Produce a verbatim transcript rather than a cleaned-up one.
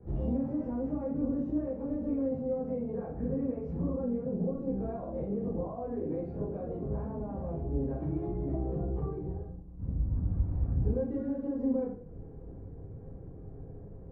이렇게 장수아이들 후레쉬는 에파게적인 맨신이와 제인이다. 그들이 멕시코로 간 이유는 무엇일까요? 앤디도 멀리 멕시코까지 따라가 봤습니다. 정말 때리는 켜진 발